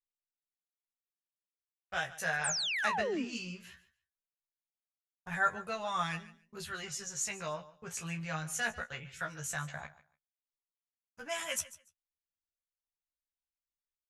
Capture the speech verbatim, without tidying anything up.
But uh, I believe My Heart Will Go On was released as a single with Celine Dion separately from the soundtrack. But man, it's